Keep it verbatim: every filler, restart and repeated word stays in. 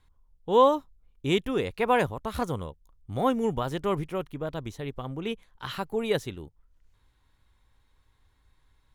অ'! এইটো একেবাৰে হতাশাজনক। মই মোৰ বাজেটৰ ভিতৰত কিবা এটা বিচাৰি পাম বুলি আশা কৰি আছিলোঁ।